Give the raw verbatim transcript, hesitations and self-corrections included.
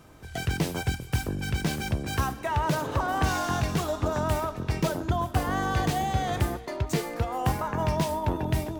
But nobody to call my own.